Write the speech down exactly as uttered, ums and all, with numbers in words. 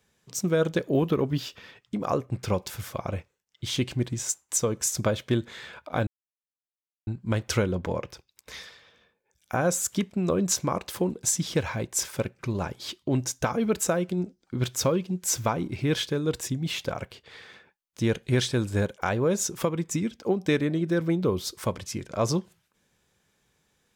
nutzen werde oder ob ich im alten Trott verfahre. Ich schicke mir dieses Zeugs zum Beispiel an mein Trello-Board. Es gibt einen neuen Smartphone-Sicherheitsvergleich und da überzeugen, überzeugen zwei Hersteller ziemlich stark. Der Hersteller, der iOS fabriziert und derjenige, der Windows fabriziert. Also